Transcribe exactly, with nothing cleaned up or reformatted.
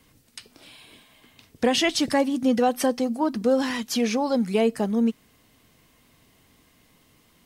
Прошедший ковидный двадцатый год был тяжелым для экономики.